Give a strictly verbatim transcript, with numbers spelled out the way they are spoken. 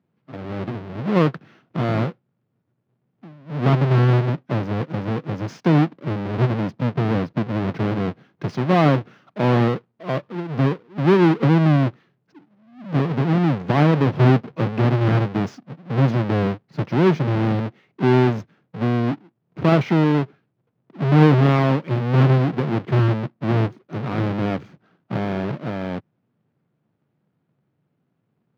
already in New York, uh, Lebanon as a, as a as a state and the Lebanese people as people who are trying to, to survive are uh, the really only the, the only viable hope of getting out of this miserable situation we're in is the pressure, know-how, and money that would come with an I M F uh, uh,